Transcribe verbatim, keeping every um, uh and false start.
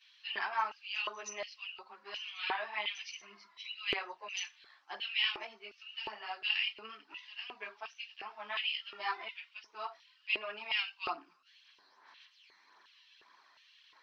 ꯑꯉꯥꯡꯁꯨ ꯌꯥꯎꯕꯅꯤꯅ ꯁꯣꯟꯕ ꯈꯣꯠꯄ ꯅꯨꯡꯉꯥꯏꯔꯣꯏ ꯍꯥꯏꯅ ꯉꯁꯤ ꯑꯗꯨꯝ ꯁꯤꯟꯗꯣꯛꯑꯦꯕꯀꯣ ꯃꯌꯥꯝ ꯑꯗꯣ ꯃꯌꯥꯝ ꯑꯩ ꯍꯧꯖꯤꯛ ꯌꯨꯝꯗ ꯍꯜꯂꯛꯑꯒ ꯑꯩ ꯑꯗꯨꯝ ꯈꯤꯇꯪ ꯕ꯭ꯔꯦꯛꯐꯥꯁꯇꯤ ꯈꯤꯇꯪ ꯍꯣꯠꯅꯔꯤ ꯑꯗꯣ ꯃꯌꯥꯝ ꯑꯩ ꯕ꯭ꯔꯦꯛꯐꯥꯁꯇꯣ ꯀꯩꯅꯣꯅꯤ ꯃꯌꯥꯝ ꯀꯣ